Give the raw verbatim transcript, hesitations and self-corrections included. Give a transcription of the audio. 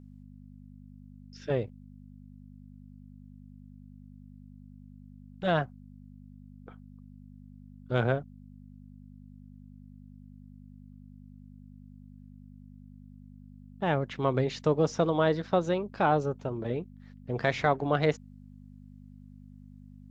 Sim. Ah, aham. É, ultimamente estou gostando mais de fazer em casa também. Tem que achar alguma receita.